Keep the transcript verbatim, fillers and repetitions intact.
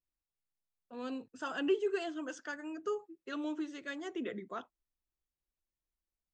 Temen sa ada juga yang sampai sekarang itu ilmu fisikanya tidak dipak